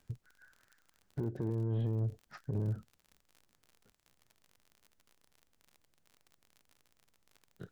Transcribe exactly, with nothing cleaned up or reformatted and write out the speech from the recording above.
Podia ter energia, se calhar.